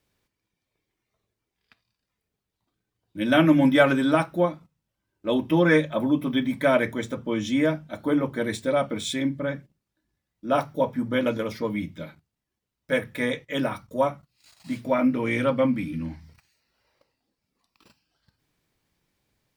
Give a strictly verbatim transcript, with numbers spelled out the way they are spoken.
Nell'anno mondiale dell'acqua, l'autore ha voluto dedicare questa poesia a quello che resterà per sempre l'acqua più bella della sua vita, perché è l'acqua di quando era bambino.